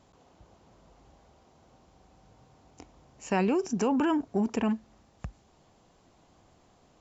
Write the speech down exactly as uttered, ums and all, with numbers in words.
салют с добрым утром